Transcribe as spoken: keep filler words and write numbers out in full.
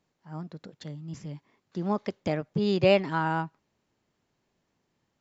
I want to talk Chinese eh teamwork therapy then uh